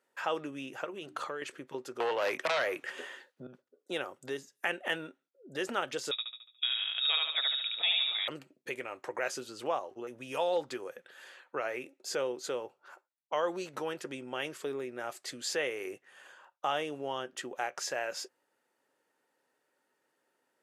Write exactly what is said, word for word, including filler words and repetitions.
how do we how do we encourage people to go like, all right, you know, this and and there's not just a, I'm picking on progressives as well. Like we all do it, right? So so are we going to be mindful enough to say, I want to access